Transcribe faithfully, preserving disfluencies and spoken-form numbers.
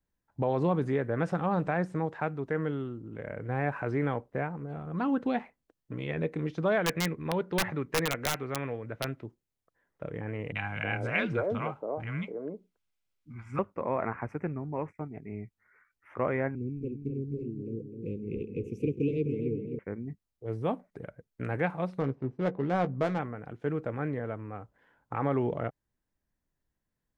بوظوها بزياده. مثلا اه انت عايز تموت حد وتعمل نهايه حزينه وبتاع، ما- موت واحد يعني، لكن مش تضيع الاثنين، موت واحد والتاني رجعته زمنه ودفنته. طب يعني يعني زعلت بصراحه، فاهمني؟ بالظبط. اه انا حسيت ان هم اصلا يعني في رايي يعني ان هم الاثنين هم ال- يعني السلسله كلها قايمه عليهم، فاهمني؟ بالظبط يعني النجاح اصلا السلسله كلها اتبنى من ألفين وثمانية لما عملوا